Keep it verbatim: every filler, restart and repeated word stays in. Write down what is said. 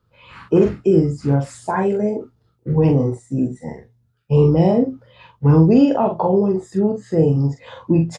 It is your silent winning season. Amen. When we are going through things, we